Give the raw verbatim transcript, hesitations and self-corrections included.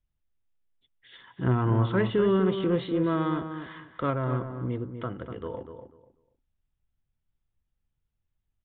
あの、最初、あの、広島から巡ったんだけど、